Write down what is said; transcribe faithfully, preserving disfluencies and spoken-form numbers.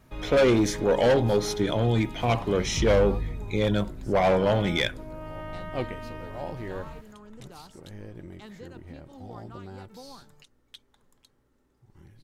plays were almost the only popular show in Wallonia. Okay, so they're all here. Let's go ahead and make sure we have all the maps.